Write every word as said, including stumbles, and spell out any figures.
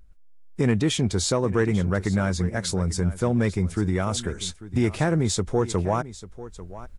In addition to celebrating and recognizing excellence in filmmaking through the Oscars, the Academy supports a wide